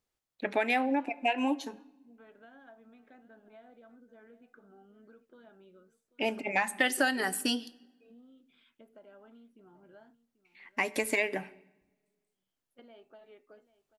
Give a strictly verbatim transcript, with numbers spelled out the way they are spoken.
Le pone a uno a pensar mucho. ¿Verdad? A mí me encanta. Un día deberíamos hacerlo así como un grupo de amigos. Entre más personas, sí, Sí, estaría buenísimo, ¿verdad? hay que hacerlo. Se leí cualquier cosa.